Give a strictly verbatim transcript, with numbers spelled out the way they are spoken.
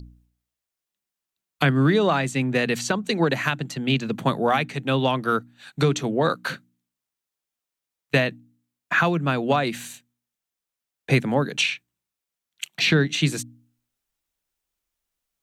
I'm realizing that if something were to happen to me to the point where I could no longer go to work, that how would my wife pay the mortgage? Sure, she's a